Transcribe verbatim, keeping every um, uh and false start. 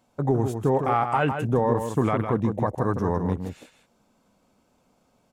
agosto a Altdorf sull'arco di quattro giorni.